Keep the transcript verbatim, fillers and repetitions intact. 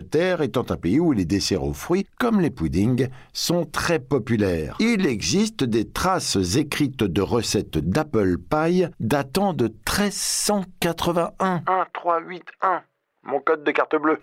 L'Angleterre étant un pays où les desserts aux fruits, comme les puddings, sont très populaires. Il existe des traces écrites de recettes d'apple pie datant de treize cent quatre-vingt-un. un, trois, huit, un. Mon code de carte bleue.